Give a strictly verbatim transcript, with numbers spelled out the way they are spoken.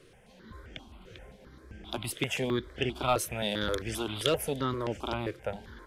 обеспечивают прекрасную визуализацию данного проекта.